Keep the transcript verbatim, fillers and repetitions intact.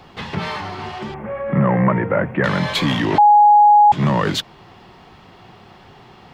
No money back guarantee, you noise.